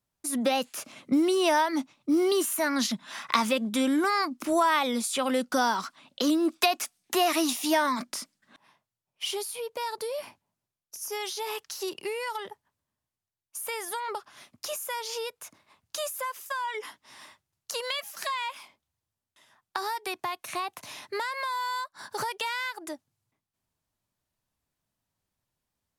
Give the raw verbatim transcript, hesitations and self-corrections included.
bête, mi-homme, mi-singe, avec de longs poils sur le corps et une tête terrifiante. Je suis perdue. Ce jet qui hurle, ces ombres qui s'agitent, qui s'affolent, qui m'effraient. Oh, des pâquerettes, maman, regarde!